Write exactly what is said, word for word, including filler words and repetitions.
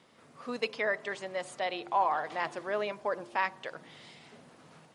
who the characters in this study are, and that's a really important factor.